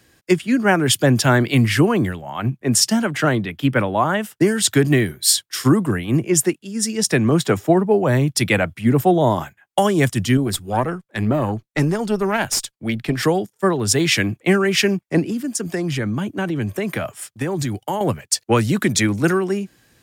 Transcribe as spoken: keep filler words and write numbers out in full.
If you'd rather spend time enjoying your lawn instead of trying to keep it alive, there's good news. TruGreen is the easiest and most affordable way to get a beautiful lawn. All you have to do is water and mow, and they'll do the rest. Weed control, fertilization, aeration, and even some things you might not even think of. They'll do all of it, while you can do literally